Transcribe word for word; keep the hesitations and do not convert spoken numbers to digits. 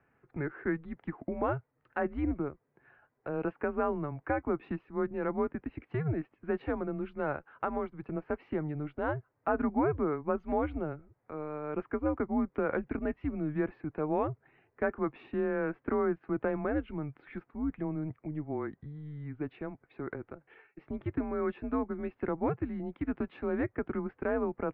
гибких ума один бы рассказал нам, как вообще сегодня работает эффективность, зачем она нужна, а может быть она совсем не нужна, а другой бы, возможно, рассказал какую-то альтернативную версию того, как вообще строить свой тайм-менеджмент, существует ли он у него и зачем все это. С Никитой мы очень долго вместе работали, и Никита тот человек, который выстраивал процесс